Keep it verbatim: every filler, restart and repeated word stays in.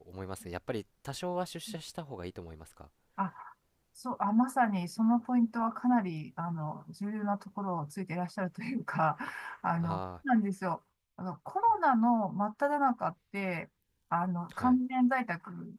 思いますね。やっぱり多少は出社した方がいいと思いますか？あ、そう、あ、まさにそのポイントはかなり、あの、重要なところをついていらっしゃるというか、あの、あなんですよ。あの、コロナの真っ只中って、あの、あー、はい。完全在宅